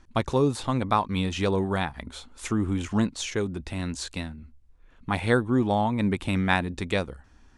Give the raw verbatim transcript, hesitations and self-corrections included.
My clothes hung about me as yellow rags, through whose rents showed the tanned skin. My hair grew long and became matted together.